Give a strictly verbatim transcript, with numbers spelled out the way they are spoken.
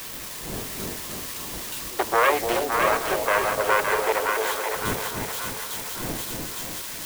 The boy being